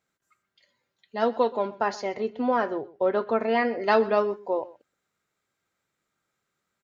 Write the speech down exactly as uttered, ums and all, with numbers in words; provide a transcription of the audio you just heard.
Lauko konpas erritmoa du, orokorrean lau-lauko.